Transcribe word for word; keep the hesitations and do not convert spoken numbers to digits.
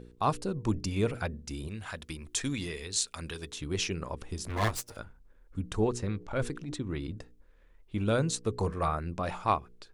After Budīr ad-Din had been two years under the tuition of his master, who taught him perfectly to read, he learns the Quran by heart